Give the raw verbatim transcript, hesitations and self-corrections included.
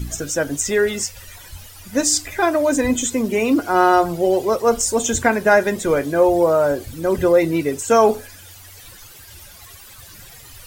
best of seven series. This kind of was an interesting game. Um, well, let, let's let's just kind of dive into it. No uh, no delay needed. So